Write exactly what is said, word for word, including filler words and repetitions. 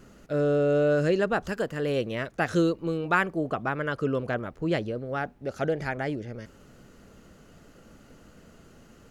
เออเฮ้ยแล้วแบบถ้าเกิดทะเลอย่างเงี้ยแต่คือมึงบ้านกูกับบ้านมะนาวคือรวมกันแบบผู้ใหญ่เยอะมึงว่าเดี๋ยวเขาเดินทางได้อยู่ใช่ไหม